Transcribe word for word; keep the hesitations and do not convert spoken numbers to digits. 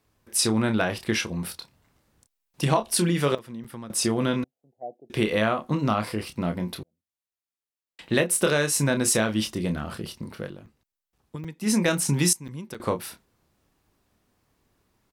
Aktionen leicht geschrumpft. Die Hauptzulieferer von Informationen sind heute P R- und Nachrichtenagenturen. Letztere sind eine sehr wichtige Nachrichtenquelle. Und mit diesem ganzen Wissen im Hinterkopf